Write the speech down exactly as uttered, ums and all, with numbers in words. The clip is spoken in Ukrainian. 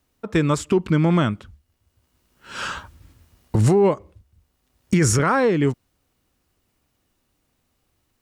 Наступний момент. В Ізраїлі